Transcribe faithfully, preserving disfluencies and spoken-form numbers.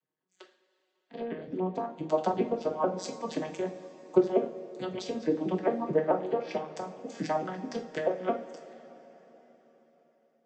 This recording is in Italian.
Eh, nota importanti personali situazioni che così la mia sensazione potremmo averla rilasciata ufficialmente per